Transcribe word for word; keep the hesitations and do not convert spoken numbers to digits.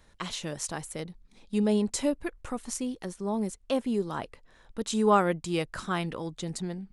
"Ashurst," I said, "you may interpret prophecy as long as ever you like, but you are a dear, kind old gentleman.